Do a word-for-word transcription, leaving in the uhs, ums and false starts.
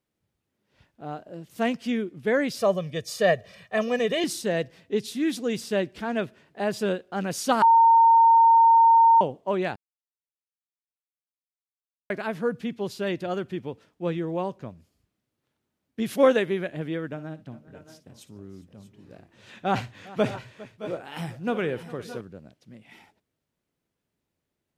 Uh, thank you very seldom gets said. And when it is said, it's usually said kind of as a, an aside. Oh, oh yeah. In fact, I've heard people say to other people, well, you're welcome. Before they've even, have you ever done that? Don't, that's, that's rude. Don't do that. Uh, but, but nobody, of course, has ever done that to me.